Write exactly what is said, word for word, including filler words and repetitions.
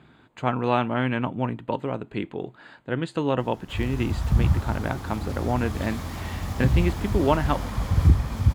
try and rely on my own and not wanting to bother other people, that I missed a lot of opportunities to meet the kind of outcomes that I wanted. And, and the thing is, people want to help